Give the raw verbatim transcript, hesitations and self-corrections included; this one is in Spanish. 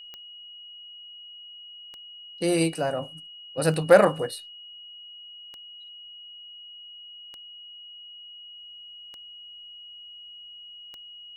Sí, claro. O sea, tu perro, pues.